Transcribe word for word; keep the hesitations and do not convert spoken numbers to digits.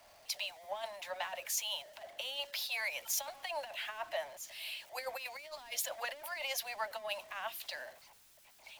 to be one dramatic scene, but a period, something that happens where we realize that whatever it is we were going after